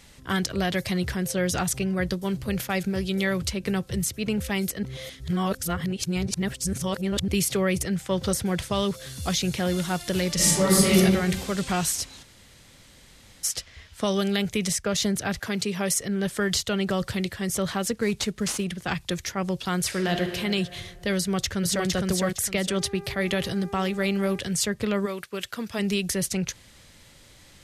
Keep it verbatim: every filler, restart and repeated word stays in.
And Letterkenny councillors asking where the one point five million euro taken up in speeding fines and these stories in full plus more to follow. Oisín Kelly will have the latest sports news at around quarter past. Following lengthy discussions at County House in Lifford, Donegal County Council has agreed to proceed with active travel plans for Letterkenny. There was much concern much that concern the work scheduled to be carried out on the Ballyrain Road and Circular Road would compound the existing